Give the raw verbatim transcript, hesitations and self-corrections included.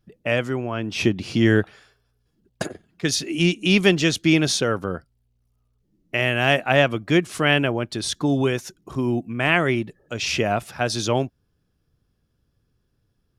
everyone should hear, because e- even just being a server, and I, I have a good friend I went to school with who married a chef, has his own